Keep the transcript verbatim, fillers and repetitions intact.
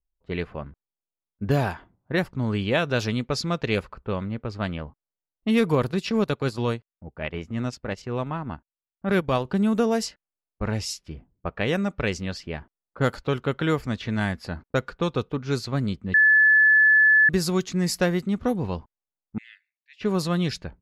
телефон. «Да», — рявкнул я, даже не посмотрев, кто мне позвонил. «Егор, ты чего такой злой?» — укоризненно спросила мама. «Рыбалка не удалась?» «Прости», — покаянно произнес я. «Как только клев начинается, так кто-то тут же звонить на...» «Беззвучный ставить не пробовал?» «Ты чего звонишь-то?»